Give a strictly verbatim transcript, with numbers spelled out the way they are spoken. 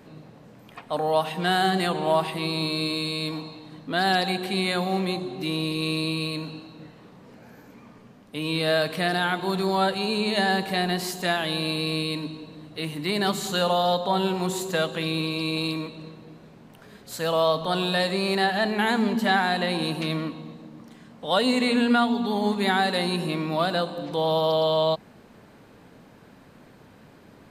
الرحمن الرحيم مالك يوم الدين إياك نعبد وإياك نستعين اهدنا الصراط المستقيم صراط الذين أنعمت عليهم غير المغضوب عليهم ولا الضالين.